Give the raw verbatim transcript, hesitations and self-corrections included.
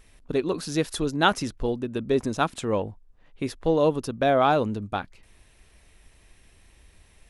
But it looks as if 'twas Natty's pull did the business after all. He's pulled over to Bear Island and back.